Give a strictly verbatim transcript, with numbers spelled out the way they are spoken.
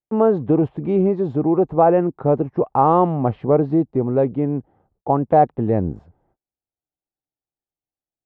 मज दुरुस्तगी हज जरूरत वालन खतर छु आम मशवर ज तिम लगिन कॉन्टैक्ट लेंस।